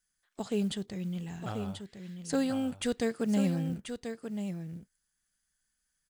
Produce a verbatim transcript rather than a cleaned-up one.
okay yung tutor nila. Okay yung tutor nila. So, yung tutor ko na yun, tutor ko na yun,